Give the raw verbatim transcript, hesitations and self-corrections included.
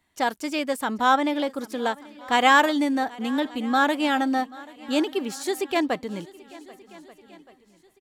ചർച്ച ചെയ്ത സംഭാവനകളെക്കുറിച്ചുള്ള കരാറിൽ നിന്ന് നിങ്ങൾ പിന്മാറുകയാണെന്ന് എനിക്ക് വിശ്വസിക്കാൻ പറ്റുന്നില്ല.